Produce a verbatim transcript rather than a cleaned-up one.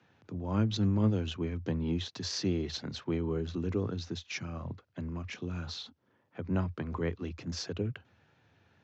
The wives and mothers we have been used to see since we were as little as this child, and much less, have not been greatly considered.